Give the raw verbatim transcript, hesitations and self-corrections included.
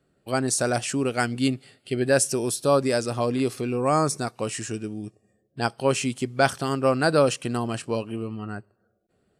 روغن سلحشور غمگین که به دست استادی از اهالی فلورانس نقاشی شده بود، نقاشی که بخت آن را نداشت که نامش باقی بماند.